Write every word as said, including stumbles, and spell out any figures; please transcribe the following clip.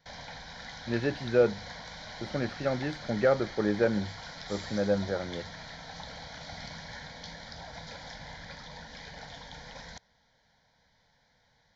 Les épisodes, ce sont les friandises qu'on garde pour les amis, reprit madame Vernier.